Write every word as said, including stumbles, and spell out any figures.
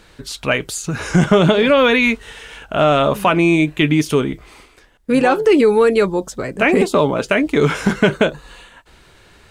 Stripes. You know, very uh, funny kiddie story. We love the humor in your books, by the way. Thank you so much. Thank you.